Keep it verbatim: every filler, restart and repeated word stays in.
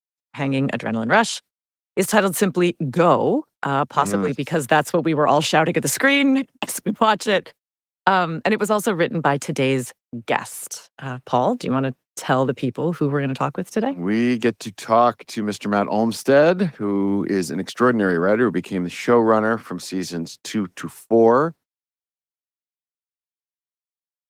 hanging adrenaline rush, is titled simply Go, uh, possibly mm. because that's what we were all shouting at the screen as we watch it. Um, and it was also written by today's guest. Uh, Paul, do you want to tell the people who we're going to talk with today? We get to talk to Mister Matt Olmstead, who is an extraordinary writer who became the showrunner from seasons two to four.